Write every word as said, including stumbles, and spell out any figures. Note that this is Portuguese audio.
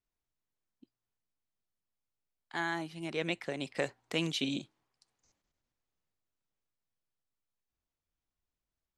Ah, engenharia mecânica. Entendi.